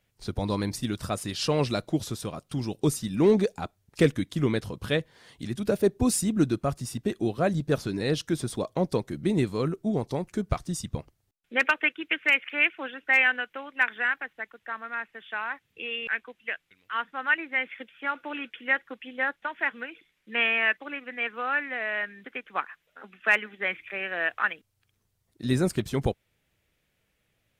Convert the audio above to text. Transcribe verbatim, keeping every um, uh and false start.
Cependant, même si le tracé change, la course sera toujours aussi longue, à quelques kilomètres près. Il est tout à fait possible de participer au rallye Perce-Neige, que ce soit en tant que bénévole ou en tant que participant. N'importe qui peut s'inscrire, il faut juste payer en auto de l'argent parce que ça coûte quand même assez cher et un copilote. En ce moment, les inscriptions pour les pilotes, copilotes sont fermées, mais pour les bénévoles, euh, tout est ouvert. Vous pouvez aller vous inscrire euh, en ligne. Les inscriptions pour